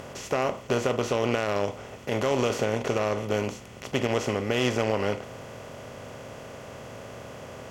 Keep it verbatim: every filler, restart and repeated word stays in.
stop this episode now and go listen, because I've been speaking with some amazing women